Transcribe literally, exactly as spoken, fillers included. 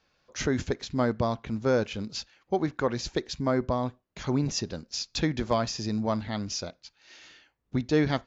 true fixed mobile convergence, what we've got is fixed mobile coincidence, two devices in one handset. We do have